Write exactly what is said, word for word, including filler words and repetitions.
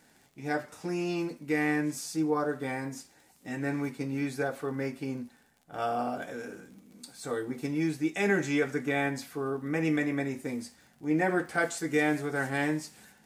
You have clean GANs, seawater GANs, and then we can use that for making, uh, sorry, we can use the energy of the GANs for many, many, many things. We never touch the GANs with our hands.